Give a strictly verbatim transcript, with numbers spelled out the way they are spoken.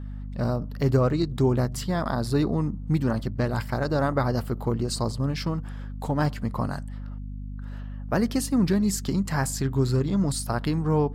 اداره دولتی هم اعضای اون میدونن که بالاخره دارن به هدف کلی سازمانشون کمک میکنن. ولی کسی اونجا نیست که این تاثیرگذاری مستقیم رو